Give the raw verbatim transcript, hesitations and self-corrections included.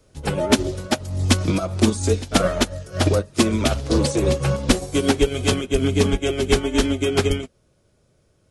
My pussy, uh, what in my pussy? Gimme, gimme, gimme, gimme, gimme, gimme, gimme, gimme, gimme, gimme.